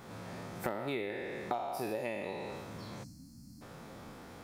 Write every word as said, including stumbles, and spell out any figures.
from here up to the handle.